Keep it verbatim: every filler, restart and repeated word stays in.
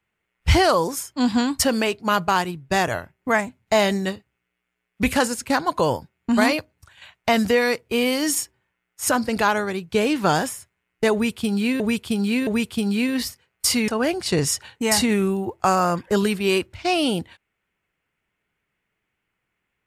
pills mm-hmm. to make my body better. Right. And because it's a chemical, mm-hmm. right? And there is something God already gave us that we can use, we can use, we can use to so anxious, yeah. to um, alleviate pain.